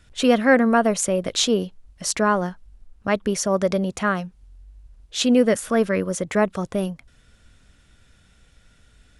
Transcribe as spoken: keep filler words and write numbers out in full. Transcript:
She had heard her mother say that she, Estrella, might be sold at any time. She knew that slavery was a dreadful thing.